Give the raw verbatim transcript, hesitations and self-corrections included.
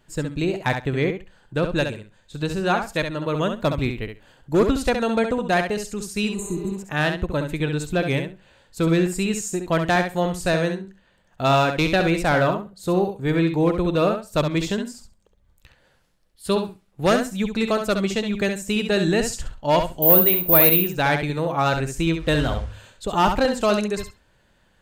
simply activate the plugin. So this is our step number one completed. Go to step number two, that is to see the settings and to configure this plugin. So we'll see contact form seven uh, database add-on. So we will go to the submissions. So once you click on submission, you can see the list of all the inquiries that you know are received till now. So after installing this